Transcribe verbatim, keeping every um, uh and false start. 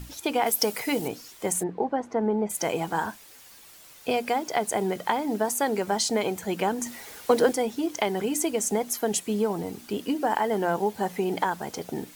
Wichtiger als der König, dessen oberster Minister er war. Er galt als ein mit allen Wassern gewaschener Intrigant und unterhielt ein riesiges Netz von Spionen, die überall in Europa für ihn arbeiteten.